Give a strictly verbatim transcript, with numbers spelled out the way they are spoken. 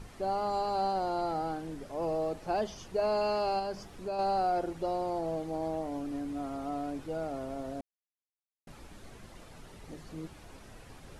سنگ آتش دست بر دامان مگر.